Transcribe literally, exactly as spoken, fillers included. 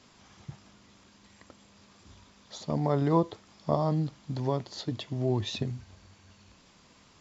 самолет ан двадцать восемь